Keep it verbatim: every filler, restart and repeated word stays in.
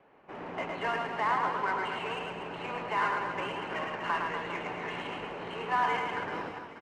Judge Dallas, where was she? She was down in the basement at the time of the shooting, so she, she's not injured.